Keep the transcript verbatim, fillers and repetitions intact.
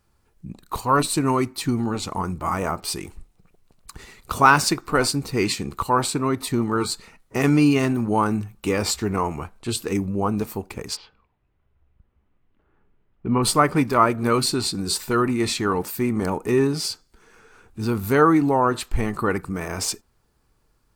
Carcinoid tumors on biopsy. Classic presentation, carcinoid tumors, M E N one gastrinoma. Just a wonderful case. The most likely diagnosis in this thirty-ish-year-old female is there's a very large pancreatic mass.